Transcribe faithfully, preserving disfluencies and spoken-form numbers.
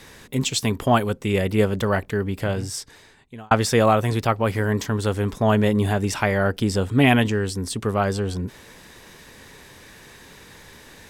Interesting point with the idea of a director because, you know, obviously a lot of things we talk about here in terms of employment, and you have these hierarchies of managers and supervisors, and